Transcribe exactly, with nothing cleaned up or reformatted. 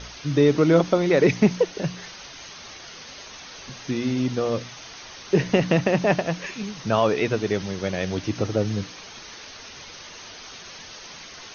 de problemas familiares. Sí, no. No, esa sería muy buena, es muy chistosa también.